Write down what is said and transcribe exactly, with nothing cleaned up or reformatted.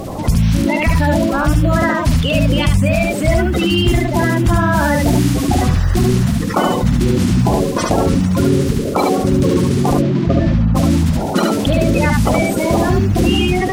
La caja de Pandora que te hace sentir tan mal. Que te hace sentir